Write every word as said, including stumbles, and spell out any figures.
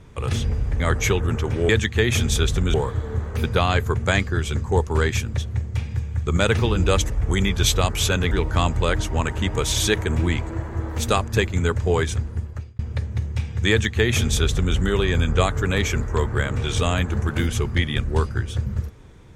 us. Our children to war. The education system is war, to die for bankers and corporations. The medical industry, we need to stop sending real complex, want to keep us sick and weak. Stop taking their poison. The education system is merely an indoctrination program designed to produce obedient workers.